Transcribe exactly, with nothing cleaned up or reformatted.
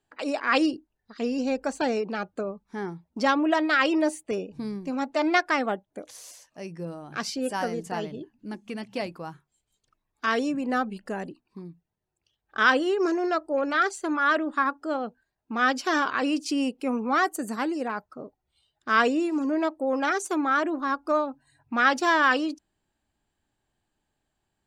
आई आई आई हे कसं आहे नातं, हा ज्या मुलांना आई नसते हम्म. तेव्हा त्यांना काय वाटतं, ऐक अशी एक चालेल कविता आहे चालेल ही. नक्की नक्की ऐकवा. आई विना भिकारी. हम्म. आई म्हणून कोणास मारू हाक, माझ्या आईची केव्हाच झाली राख. आई म्हणून कोणास मारू हाक, माझ्या आई